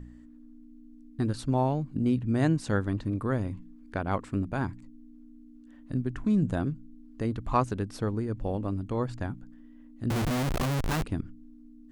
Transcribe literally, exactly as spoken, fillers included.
and a small, neat manservant in grey got out from the back, and between them they deposited Sir Leopold on the doorstep and began to unpack him.